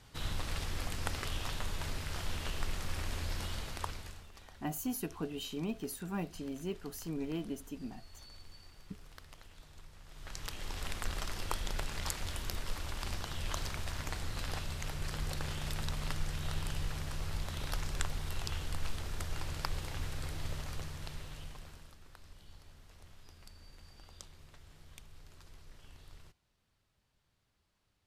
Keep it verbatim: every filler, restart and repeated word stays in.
Ainsi, ce produit chimique est souvent utilisé pour simuler des stigmates.